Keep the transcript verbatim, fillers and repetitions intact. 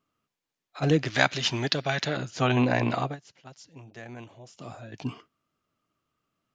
Alle gewerblichen Mitarbeiter sollen einen Arbeitsplatz in Delmenhorst erhalten.